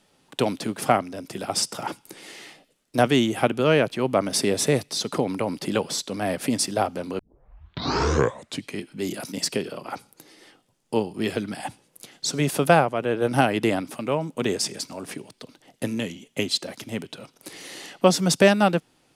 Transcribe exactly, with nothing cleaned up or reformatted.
De tog fram den till Astra. När vi hade börjat jobba med C S ett så kom de till oss. De är, finns i labben. Tycker vi att ni ska göra. Och vi höll med. Så vi förvärvade den här idén från dem och det är C S noll fjorton. En ny H D A C inhibitor. Vad som är spännande